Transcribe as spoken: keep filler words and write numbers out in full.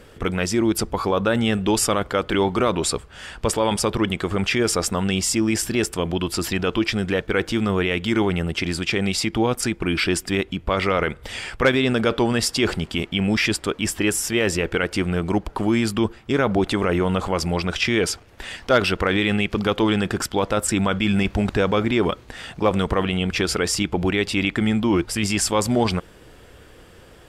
Прогнозируется похолодание до сорока трёх градусов. По словам сотрудников эм че эс, основные силы и средства будут сосредоточены для оперативного реагирования на чрезвычайные ситуации, происшествия и пожары. Проверена готовность техники, имущества и средств связи оперативных групп к выезду и работе в районах возможных че эс. Также проверены и подготовлены к эксплуатации мобильные пункты обогрева. Главное управление эм че эс России по Бурятии рекомендует в связи с возможным